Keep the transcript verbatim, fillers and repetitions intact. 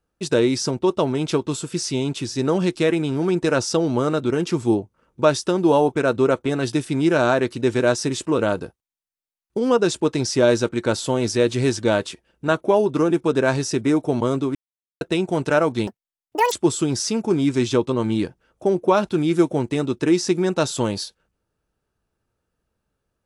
da A I são totalmente autossuficientes e não requerem nenhuma interação humana durante o voo, bastando ao operador apenas definir a área que deverá ser explorada. Uma das potenciais aplicações é a de resgate, na qual o drone poderá receber o comando e até encontrar alguém. Drones possuem cinco níveis de autonomia, com o quarto nível contendo três segmentações.